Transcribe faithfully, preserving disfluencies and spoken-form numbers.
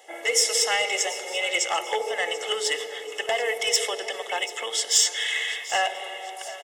These societies and communities are open and inclusive, the better it is for the democratic process. Uh,